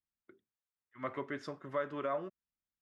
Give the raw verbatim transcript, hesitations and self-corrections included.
É uma competição que vai durar um